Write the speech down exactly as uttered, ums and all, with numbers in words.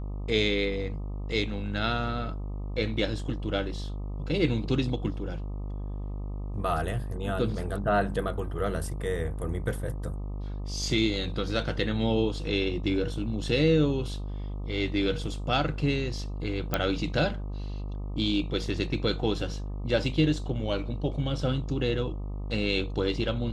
eh, en una en viajes culturales, ¿ok? En un turismo cultural. Vale, genial. Me Entonces, encanta el tema cultural, así que por mí perfecto. sí, entonces acá tenemos eh, diversos museos, eh, diversos parques eh, para visitar y pues ese tipo de cosas. Ya si quieres como algo un poco más aventurero, eh, puedes ir a